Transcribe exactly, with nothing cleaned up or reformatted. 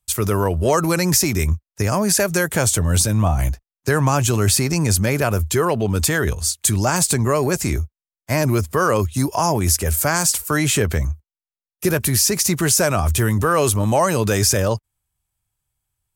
For their award-winning seating, they always have their customers in mind. Their modular seating is made out of durable materials to last and grow with you. And with Burrow, you always get fast, free shipping. Get up to sixty percent off during Burrow's Memorial Day sale